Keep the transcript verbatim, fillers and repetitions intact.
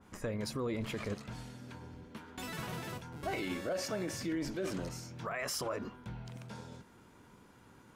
thing. It's really intricate. Hey, wrestling is serious business. Wrestling.